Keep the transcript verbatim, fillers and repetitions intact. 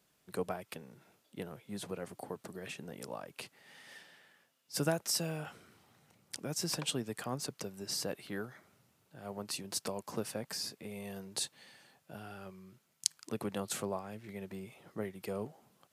go back and, you know, use whatever chord progression that you like. So that's uh, that's essentially the concept of this set here. Uh, once you install CliffX and um, Liquid Notes for Live, you're going to be ready to go.